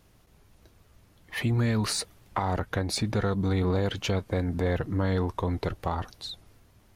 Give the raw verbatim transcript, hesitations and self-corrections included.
Females are considerably larger than their male counterparts.